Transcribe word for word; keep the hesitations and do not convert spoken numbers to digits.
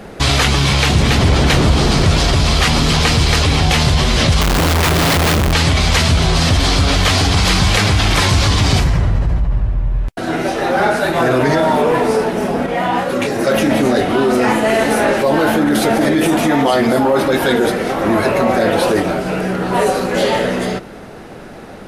Memorize my fingers, and your head comes down to sleep.